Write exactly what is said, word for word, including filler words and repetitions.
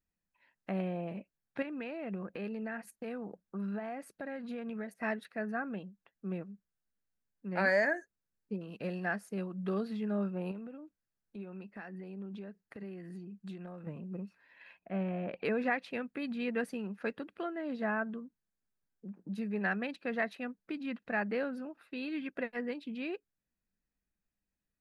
É, primeiro, ele nasceu véspera de aniversário de casamento meu, Ah, né? é? Sim, ele nasceu doze de novembro e eu me casei no dia treze de novembro. É, eu já tinha pedido, assim, foi tudo planejado divinamente, que eu já tinha pedido para Deus um filho de presente de